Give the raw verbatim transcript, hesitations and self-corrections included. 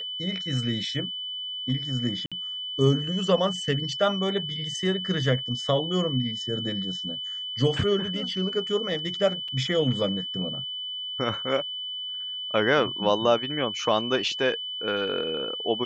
İlk izleyişim, ilk izleyişim öldüğü zaman sevinçten böyle bilgisayarı kıracaktım. Sallıyorum bilgisayarı delicesine. Joffrey öldü diye çığlık atıyorum. Evdekiler bir şey oldu zannetti bana. Aga vallahi bilmiyorum. Şu anda işte e, o